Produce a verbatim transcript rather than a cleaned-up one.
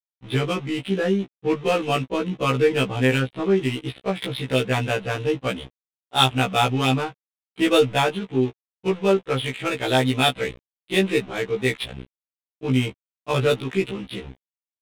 जब विकीलाई football मन पनि पर्दैन भनेर सबैले स्पष्टसित जान्दा जान्दै पनि आफ्ना बाबुआमा केवल दाजुको फुटबल प्रशिक्षणका लागि मात्रै केन्द्रित भएको देख्छन्। उनी अझ दुखित हुन्छन्।